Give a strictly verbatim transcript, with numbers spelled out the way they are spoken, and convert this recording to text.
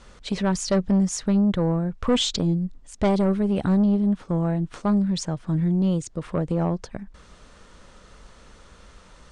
She thrust open the swing door, pushed in, sped over the uneven floor, and flung herself on her knees before the altar.